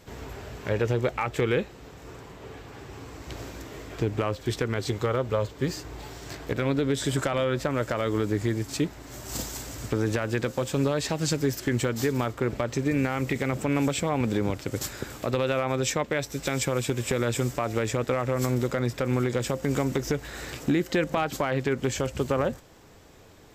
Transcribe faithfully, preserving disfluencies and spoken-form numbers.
আর এটা থাকবে আঁচলে, তো ব্লাউজ পিসটা ম্যাচিং করা ব্লাউজ পিস। এটার মধ্যে বেশ কিছু কালার রয়েছে, আমরা কালারগুলো দেখিয়ে দিচ্ছি। আপনাদের যা যেটা পছন্দ হয় সাথে সাথে স্ক্রিনশট দিয়ে মার্ক করে পাঠিয়ে দিন, নাম ঠিকানা ফোন নাম্বার সহ আমাদের এই হোয়াটসঅ্যাপে। অথবা যারা আমাদের শপে আসতে চান সরাসরি চলে আসুন পাঁচ বাই সতেরো আঠারো নং দোকান ইস্টার মল্লিকা শপিং কমপ্লেক্সের লিফটের পাঁচ, পায়ে হেঁটে উঠলে ষষ্ঠ তলায়।